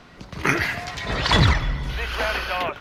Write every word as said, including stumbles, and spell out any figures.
This round is ours.